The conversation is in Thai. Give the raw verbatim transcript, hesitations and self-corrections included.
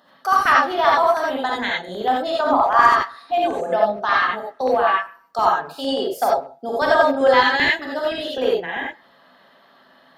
ก็ครั้งที่แล้วก็เคยมีปัญหานี้แล้วพี่ก็บอกว่าให้หนูดมปลาทุกตัวก่อนที่ส่งหนูก็ดมดูแล้วนะมันก็ไม่มีกลิ่นนะ